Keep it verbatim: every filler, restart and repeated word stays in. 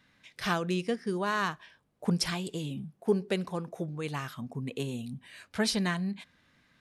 ข่าวดีก็คือว่าคุณใช้เองคุณเป็นคนคุมเวลาของคุณเองเพราะฉะนั้น